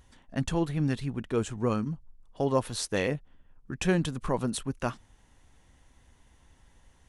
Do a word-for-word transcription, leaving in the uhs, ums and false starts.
and told him that he would go to Rome, hold office there, return to the province with the